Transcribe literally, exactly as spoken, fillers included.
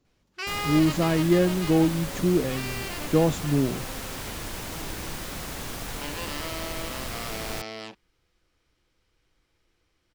Wu Tsai Yen, Goh Ee Choo, and Joash Moo.